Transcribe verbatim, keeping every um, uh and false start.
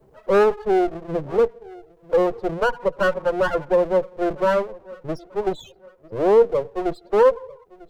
or to neglect, or to mock the Prophet of Allah Azza wa Jalla through this foolish word or foolish talk,